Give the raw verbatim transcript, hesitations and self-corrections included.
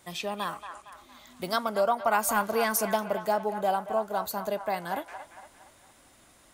nasional. Dengan mendorong para santri yang sedang bergabung dalam program Santripreneur